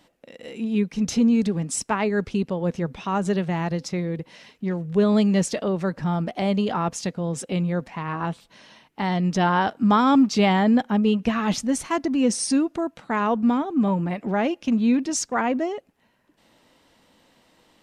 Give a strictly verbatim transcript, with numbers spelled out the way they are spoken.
you continue to inspire people with your positive attitude, your willingness to overcome any obstacles in your path. And uh, Mom Jen, I mean, gosh, this had to be a super proud mom moment, right? Can you describe it?